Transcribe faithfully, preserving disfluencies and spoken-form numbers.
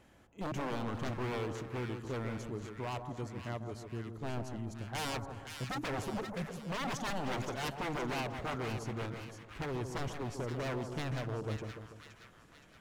interim or temporary security clearance was dropped. He doesn't have the security clearance he used to have. I think there was, my understanding was that after the Rob Porter incident, Kelly essentially said, well, we can't have a whole bunch of